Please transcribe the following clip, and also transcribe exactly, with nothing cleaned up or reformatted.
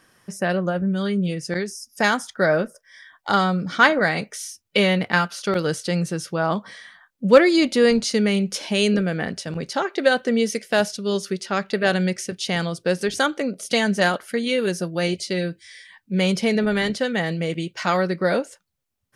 I said eleven million users, fast growth, um, high ranks in App Store listings as well. What are you doing to maintain the momentum? We talked about the music festivals. We talked about a mix of channels, but is there something that stands out for you as a way to maintain the momentum and maybe power the growth?